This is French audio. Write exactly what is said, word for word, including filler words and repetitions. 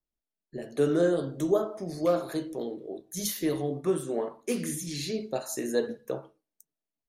La demeure doit pouvoir répondre aux différents besoins exigés par ses habitants.